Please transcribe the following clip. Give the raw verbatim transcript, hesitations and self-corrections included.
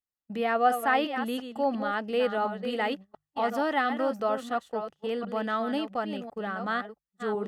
व्यावसायिक लिगको मागले रग्बीलाई अझ राम्रो दर्शकको खेल बनाउनै पर्ने कुरामा जोड